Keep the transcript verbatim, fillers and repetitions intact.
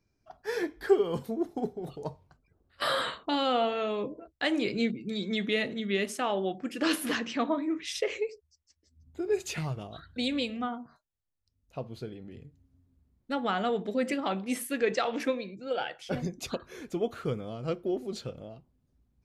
可恶！呃，哎，你你你你别你别笑，我不知道四大天王有谁。真的假的？黎明吗？他不是黎明。那完了，我不会正好第四个叫不出名字来，天！叫怎么可能啊？他是郭富城啊！